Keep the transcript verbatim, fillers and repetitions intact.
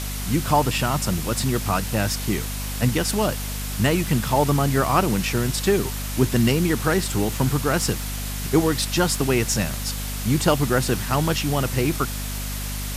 You call the shots on what's in your podcast queue. And guess what? Now you can call them on your auto insurance too with the Name Your Price tool from Progressive. It works just the way it sounds. You tell Progressive how much you want to pay for